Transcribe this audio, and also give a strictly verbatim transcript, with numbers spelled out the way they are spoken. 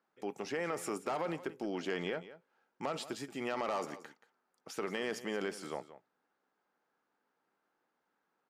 По отношение на създаваните положения, Манчестър Сити няма разлика в сравнение с миналия сезон.